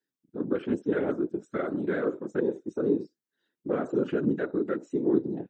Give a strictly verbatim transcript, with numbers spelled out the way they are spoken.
в большинстве развитых стран не гораздо по советскому союзу, была совершенно не такой, как сегодня.